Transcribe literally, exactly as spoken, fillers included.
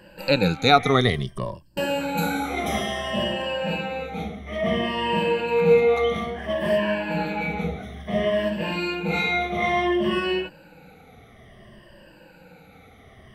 en el Teatro Helénico.